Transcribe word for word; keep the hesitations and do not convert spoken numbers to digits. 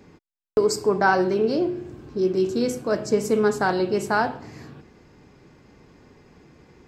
तो उसको डाल देंगे। ये देखिए इसको अच्छे से मसाले के साथ